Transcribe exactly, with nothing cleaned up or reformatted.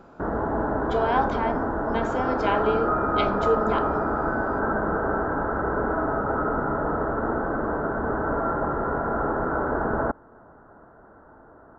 Joel Tan, Nasser Jalil, and June Yap.